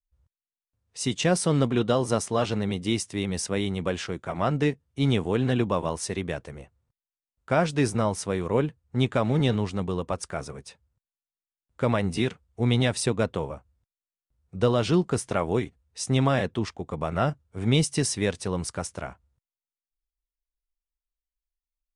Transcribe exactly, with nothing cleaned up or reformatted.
Сейчас он наблюдал за слаженными действиями своей небольшой команды и невольно любовался ребятами. Каждый знал свою роль, никому не нужно было подсказывать. «Командир, у меня все готово», — доложил Костровой, снимая тушку кабана вместе с вертелом с костра.